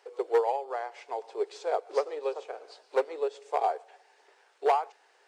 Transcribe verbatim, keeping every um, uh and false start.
that we're all rational to accept. Let me list, let me list five. Log